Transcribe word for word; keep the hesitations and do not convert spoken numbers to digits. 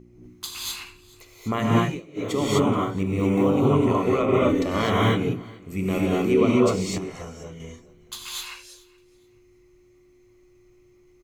Mayai ya kuchoma ni miongoni mwa vyakula vya mtaani vinavyoliwa nchini Tanzania.